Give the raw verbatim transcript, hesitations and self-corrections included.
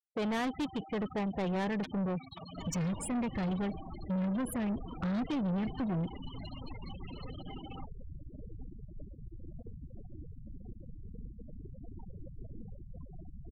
Penalty കിക്കെടുക്കാൻ തയ്യാറെടുക്കുമ്പോൾ ജാക്സന്റെ കൈകൾ നെർവസായി ആകെ വിയർത്തുപോയി.